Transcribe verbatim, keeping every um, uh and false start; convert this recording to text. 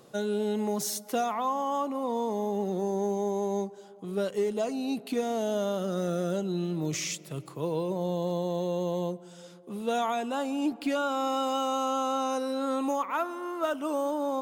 المستعان وإليك المشتكى وعليك المعول